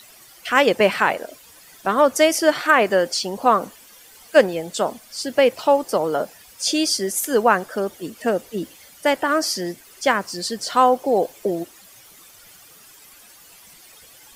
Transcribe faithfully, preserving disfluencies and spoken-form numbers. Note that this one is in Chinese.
他也被害了，然后这次害的情况更严重，是被偷走了七十四万颗比特币，在当时价值是超过五